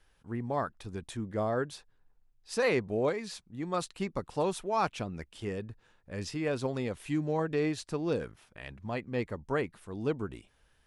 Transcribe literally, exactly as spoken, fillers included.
remarked to the two guards, "Say, boys, you must keep a close watch on the kid, as he has only a few more days to live and might make a break for liberty."